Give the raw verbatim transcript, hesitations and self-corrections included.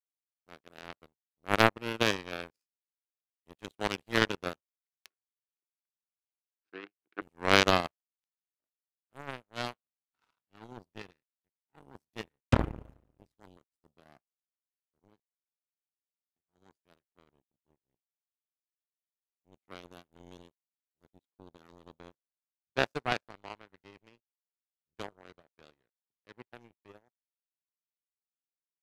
Not gonna happen. Not happening today, guys. You just want to adhere to the see, right off. All right, well, I almost did it. I almost did it. This one looks the best. Almost got it coated completely. We'll try that in a minute. Let these cool down a little bit. Best advice my mom ever gave me: don't worry about failure. Every time you fail,